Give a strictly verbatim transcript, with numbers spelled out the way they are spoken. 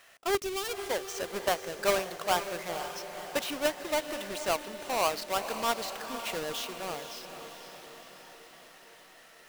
"Oh, delightful," said Rebecca, going to clap her hands, but she recollected herself and paused like a modest creature as she was.